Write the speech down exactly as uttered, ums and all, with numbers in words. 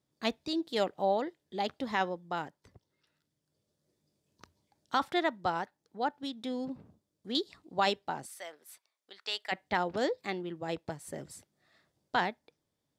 I think you'll all like to have a bath. After a bath, what we do? We wipe ourselves. We'll take a towel and we'll wipe ourselves. But